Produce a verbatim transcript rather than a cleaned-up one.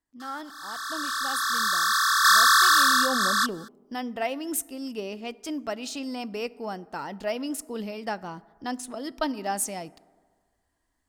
ನಾನು ಆತ್ಮವಿಶ್ವಾಸದಿಂದ ರಸ್ತೆಗಿಳಿಯೋ ಮೊದಲು ನನ್ನ ಡ್ರೈವಿಂಗ್ ಸ್ಕಿಲ್‌ಗೆ ಹೆಚ್ಚಿನ ಪರಿಶೀಲನೆ ಬೇಕು ಅಂತ ಡ್ರೈವಿಂಗ್ ಸ್ಕೂಲ್ ಹೇಳ್ದಾಗ ನಂಗೆ ಸ್ವಲ್ಪ ನಿರಾಸೆ ಆಯ್ತು.